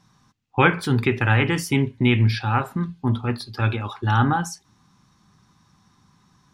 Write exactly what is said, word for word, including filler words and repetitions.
Holz und Getreide sind neben Schafen und heutzutage auch Lamas